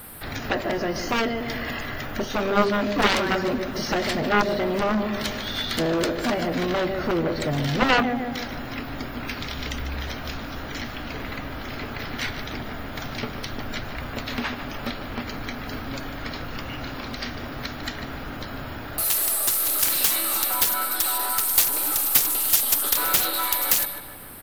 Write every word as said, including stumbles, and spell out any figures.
But as I said, for some reason, Ryan doesn't decide to make noises anymore, so I have no clue what's going on there.